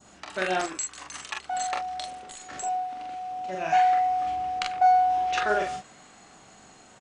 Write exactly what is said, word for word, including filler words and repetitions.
But, um, gonna turn it